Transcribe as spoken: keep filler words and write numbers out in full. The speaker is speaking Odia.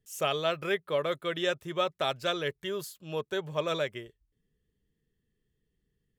ସାଲାଡ଼ରେ କଡ଼କଡ଼ିଆ ଥିବା ତାଜା ଲେଟ୍ୟୁସ ମୋତେ ଭଲଲାଗେ।